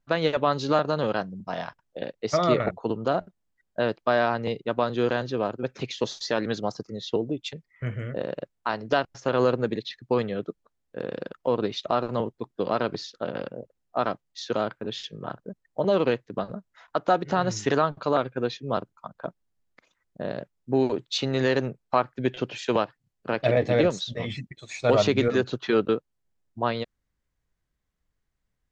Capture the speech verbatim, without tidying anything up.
Ben yabancılardan öğrendim bayağı. E, eski Ha. okulumda evet bayağı hani yabancı öğrenci vardı ve tek sosyalimiz masa tenisi olduğu için Hı hı. e, hani ders aralarında bile çıkıp oynuyorduk. E, orada işte Arnavutluklu, Arabis, e, Arap bir sürü arkadaşım vardı. Onlar öğretti bana. Hatta bir tane Hmm. Sri Lankalı arkadaşım vardı kanka. E, bu Çinlilerin farklı bir tutuşu var. Evet, Raketi biliyor evet. musun onu? Değişik bir tutuşlar O var, şekilde biliyorum. tutuyordu. Manyak.